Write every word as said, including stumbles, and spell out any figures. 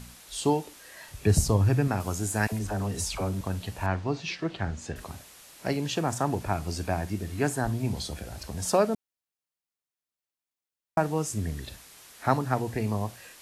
صبح به صاحب مغازه زنگ میزنه و اصرار میکنه که پروازش رو کنسل کنه. اگه میشه مثلا با پرواز بعدی بره یا زمینی مسافرت کنه. صاحب پرواز نمیره. همون هواپیما